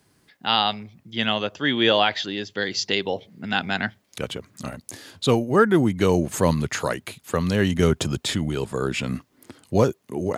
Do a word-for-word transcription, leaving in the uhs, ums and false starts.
Um, you know, the three wheel actually is very stable in that manner. Gotcha. All right. So where do we go from the trike? From there, you go to the two wheel version. What?